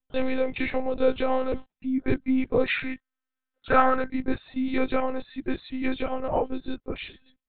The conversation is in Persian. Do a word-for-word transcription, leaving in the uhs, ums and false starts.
نمیدونم که شما در جهان بی به بی باشید، جهان بی به سی یا جهان سی به سی یا جهان آ به زد باشید.